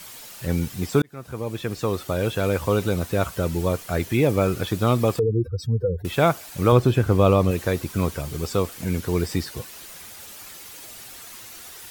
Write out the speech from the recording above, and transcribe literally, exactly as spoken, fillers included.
הם ניסו לקנות חברה בשם SourceFire, שהיה לה יכולת לנתח תעבורת איי פי, אבל השלטונות בארצות הברית חסמו את הרכישה, הם לא רצו שחברה לא אמריקאית תקנו אותה, ובסוף הם נמכרו לסיסקו.